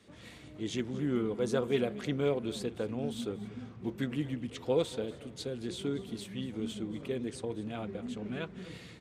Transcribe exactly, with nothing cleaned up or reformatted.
Et j'ai voulu réserver la primeur de cette annonce au public du beach cross, à toutes celles et ceux qui suivent ce week-end extraordinaire à Berck-sur-Mer.